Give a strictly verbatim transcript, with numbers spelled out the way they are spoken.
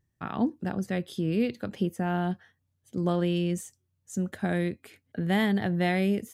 Wow, that was very cute. Got pizza, lollies, some Coke. Then a very